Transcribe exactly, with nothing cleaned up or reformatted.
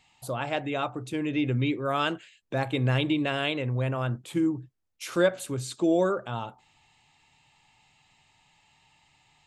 So I had the opportunity to meet Ron back in ninety-nine and went on two trips with SCORE. Uh,